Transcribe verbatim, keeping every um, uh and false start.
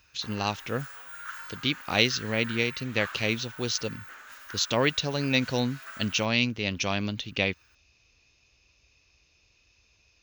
and laughter, the deep eyes irradiating their caves of wisdom, the storytelling Lincoln enjoying the enjoyment he gave.